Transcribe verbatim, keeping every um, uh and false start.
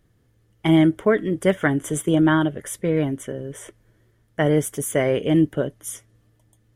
An important difference is the amount of experiences, that is to say, inputs.